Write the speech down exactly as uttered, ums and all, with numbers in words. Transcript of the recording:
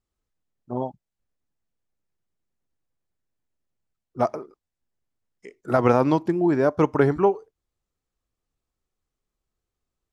No, la, la verdad no tengo idea, pero por ejemplo,